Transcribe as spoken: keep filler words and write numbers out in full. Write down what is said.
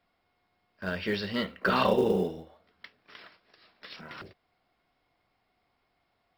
Uh, here's a hint. Go!